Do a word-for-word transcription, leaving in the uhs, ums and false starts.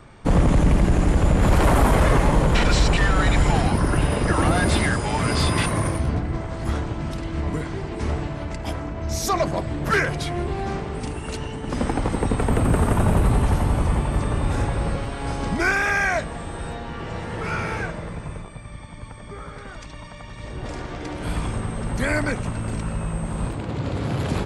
Damn it!